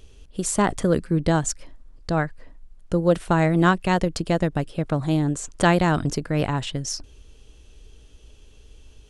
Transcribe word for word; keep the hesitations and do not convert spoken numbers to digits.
He sat till it grew dusk, dark. The wood fire, not gathered together by careful hands, died out into gray ashes.